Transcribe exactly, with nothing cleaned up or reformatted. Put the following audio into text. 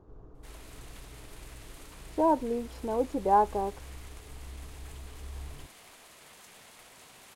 Все отлично, у тебя как?